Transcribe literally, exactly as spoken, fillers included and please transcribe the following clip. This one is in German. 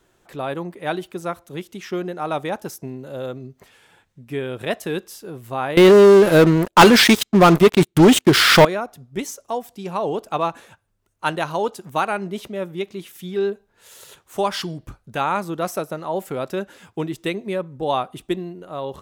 Kleidung, ehrlich gesagt, richtig schön den Allerwertesten ähm, gerettet, weil ähm, alle Schichten waren wirklich durchgescheuert bis auf die Haut, aber an der Haut war dann nicht mehr wirklich viel Vorschub da, sodass das dann aufhörte. Und ich denke mir, boah, ich bin auch